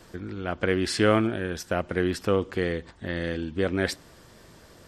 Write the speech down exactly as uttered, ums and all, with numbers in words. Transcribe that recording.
La previsión está previsto que el viernes